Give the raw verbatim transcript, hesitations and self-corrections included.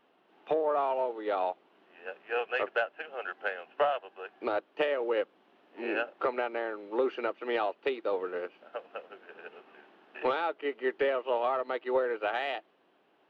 pour it all over y'all. Yeah, you'll need uh, about two hundred pounds, probably. My tail whip. Yeah. Come down there and loosen up some of y'all's teeth over this. Well, I'll kick your tail so hard I'll make you wear it as a hat.